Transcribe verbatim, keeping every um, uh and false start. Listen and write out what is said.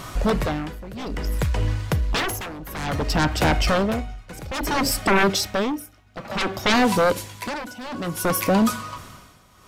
put down for use. Also inside the Chop Chop trailer is plenty of storage space, a coat closet, entertainment system,